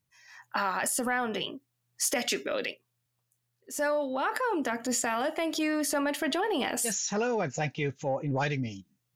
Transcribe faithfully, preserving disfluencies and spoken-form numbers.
uh, surrounding statue building. So welcome, Doctor Sala. Thank you so much for joining us. Yes, hello, and thank you for inviting me.